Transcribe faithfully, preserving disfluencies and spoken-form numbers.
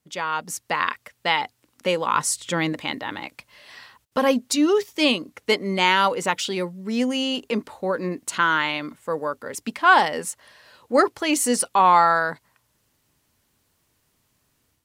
jobs back that they lost during the pandemic. But I do think that now is actually a really important time for workers because workplaces are